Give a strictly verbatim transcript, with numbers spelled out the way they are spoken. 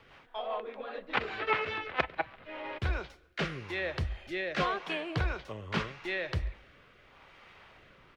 All we wanna do. Uh, yeah, yeah. Funky. Uh-huh. Yeah.